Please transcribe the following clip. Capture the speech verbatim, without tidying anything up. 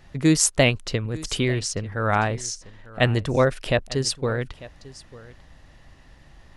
The goose thanked him with tears in her eyes, and the dwarf kept his word.